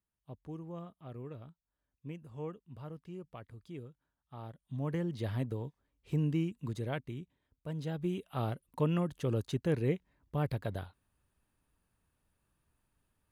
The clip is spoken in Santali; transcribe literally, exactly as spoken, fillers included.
ᱚᱯᱩᱨᱵᱟ ᱟᱨᱳᱨᱟ ᱢᱤᱫᱦᱚᱲ ᱵᱷᱟᱨᱚᱛᱤᱭᱚ ᱯᱟᱴᱷᱚᱠᱤᱭᱟᱹ ᱟᱨ ᱢᱚᱰᱮᱞ ᱡᱟᱦᱟᱸᱭ ᱫᱚ ᱦᱤᱱᱫᱤ, ᱜᱩᱡᱨᱟᱴᱤ, ᱯᱟᱧᱡᱟᱵᱤ ᱟᱨ ᱠᱚᱱᱱᱚᱲ ᱪᱚᱞᱚᱛ ᱪᱤᱛᱟᱹᱨ ᱨᱮᱭ ᱯᱟᱴᱷ ᱟᱠᱟᱫᱟ ᱾